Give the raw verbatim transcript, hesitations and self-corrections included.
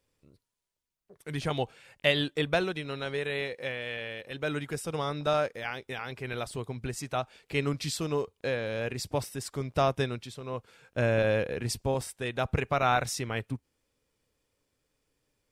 Diciamo, è il, è il bello di non avere, eh, è il bello di questa domanda, e anche nella sua complessità, che non ci sono eh, risposte scontate, non ci sono eh, risposte da prepararsi, ma è tutto